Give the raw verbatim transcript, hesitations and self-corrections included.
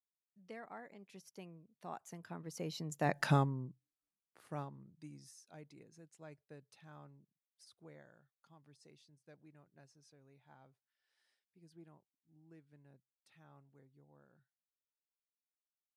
There are interesting thoughts and conversations that come from these ideas. It's like the town square conversations that we don't necessarily have because we don't live in a town where you're